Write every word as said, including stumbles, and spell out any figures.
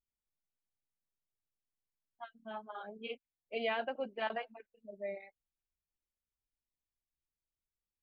हाँ हाँ हाँ, ये यहाँ तो कुछ ज्यादा ही बर्तन हो गए हैं।